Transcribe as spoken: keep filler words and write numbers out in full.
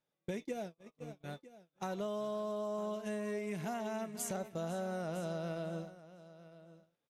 بگم الا ای هم سفر